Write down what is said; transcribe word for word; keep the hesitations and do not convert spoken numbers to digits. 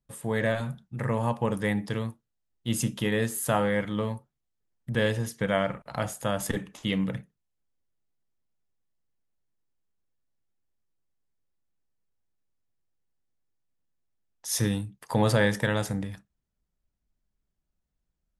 fuera, roja por dentro, y si quieres saberlo, debes esperar hasta septiembre. Sí, ¿cómo sabías que era la sandía?